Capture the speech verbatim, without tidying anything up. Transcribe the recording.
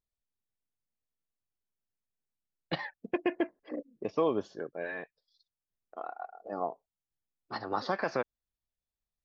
いや、そうですよね。あーでも、まあでもまさかそれ